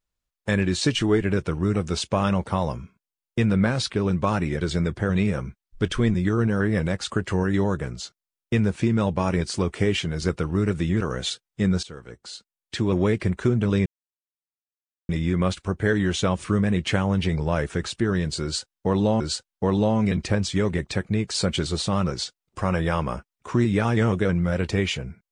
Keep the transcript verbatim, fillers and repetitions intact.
and it is situated at the root of the spinal column. In the masculine body it is in the perineum, between the urinary and excretory organs. In the female body its location is at the root of the uterus, in the cervix. To awaken Kundalini, you must prepare yourself through many challenging life experiences, or long, or long intense yogic techniques such as asanas, pranayama, kriya yoga and meditation.